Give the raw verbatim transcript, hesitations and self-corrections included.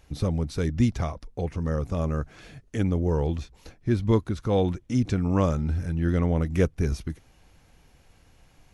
some would say the top ultramarathoner in the world. His book is called Eat and Run, and you're going to want to get this because